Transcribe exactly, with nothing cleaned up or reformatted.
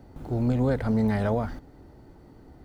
กูไม่รู้จะทำยังไงแล้วอะ